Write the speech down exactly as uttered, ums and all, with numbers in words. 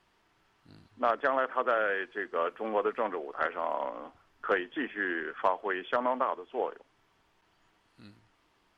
嗯，那将来他在这个中国的政治舞台上可以继续发挥相当大的作用。嗯，